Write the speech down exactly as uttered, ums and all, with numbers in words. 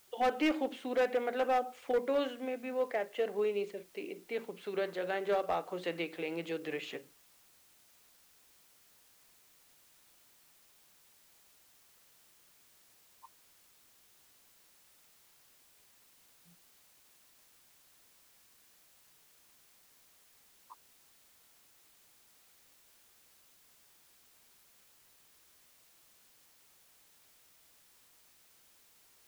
बहुत ही खूबसूरत है, मतलब आप फ़ोटोज़ में भी वो कैप्चर हो ही नहीं सकती, इतनी खूबसूरत जगह है जो आप आँखों से देख लेंगे जो दृश्य।